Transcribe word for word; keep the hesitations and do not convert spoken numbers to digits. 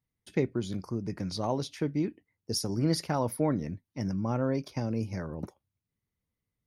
Newspapers include the Gonzales Tribune, the Salinas Californian, and the Monterey County Herald.